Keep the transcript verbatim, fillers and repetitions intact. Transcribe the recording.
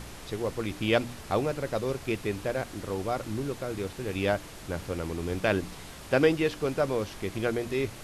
Chegou a policía a un atracador que tentara roubar nun local de hostelería na zona monumental. Tamén lles contamos que finalmente